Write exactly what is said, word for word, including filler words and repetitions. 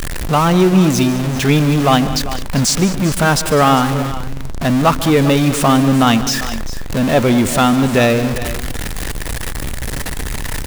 Lie you easy, dream you light, and sleep you fast for aye, and luckier may you find the night than ever you found the day.